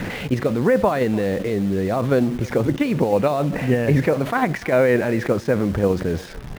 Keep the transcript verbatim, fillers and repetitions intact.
He's got the ribeye in the in the oven. He's got the keyboard on. Yeah. He's got the fags going, and he's got seven pilsners.